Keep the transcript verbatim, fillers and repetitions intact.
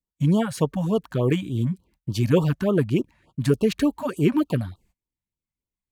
ᱤᱧᱟᱹᱜ ᱥᱚᱯᱚᱦᱚᱫ ᱠᱟᱹᱣᱰᱤ ᱤᱧ ᱡᱤᱨᱟᱹᱣ ᱦᱟᱛᱟᱣ ᱞᱟᱹᱜᱤᱫ ᱡᱚᱛᱷᱮᱥᱴᱚ ᱠᱚ ᱮᱢ ᱟᱠᱟᱱᱟ ᱾